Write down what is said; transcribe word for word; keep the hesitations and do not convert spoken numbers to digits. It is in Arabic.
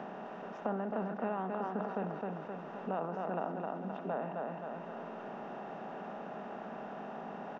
استنى، انت بتتكلم عن قصة فيلم؟ لا بس لا لا مش لاقي.